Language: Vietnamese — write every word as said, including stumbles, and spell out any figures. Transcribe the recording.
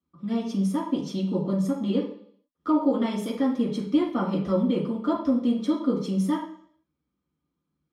ngay chính xác vị trí của quân sóc đĩa. Công cụ này sẽ can thiệp trực tiếp vào hệ thống để cung cấp thông tin chốt cực chính xác.